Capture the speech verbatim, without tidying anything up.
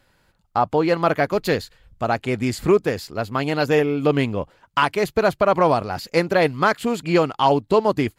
Apoya en Marcacoches para que disfrutes las mañanas del domingo. ¿A qué esperas para probarlas? Entra en maxus guion automotive